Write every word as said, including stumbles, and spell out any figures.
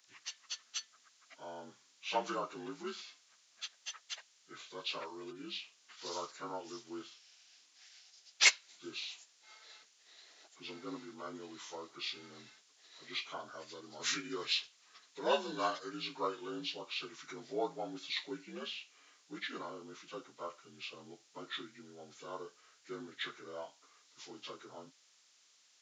Um, something I can live with, if that's how it really is, but I cannot live with this, because I'm going to be manually focusing, and I just can't have that in my videos. But other than that, it is a great lens. Like I said, if you can avoid one with the squeakiness, which, you know, I mean, if you take it back and you say, look, make sure you give me one without it, get them to check it out before you take it home.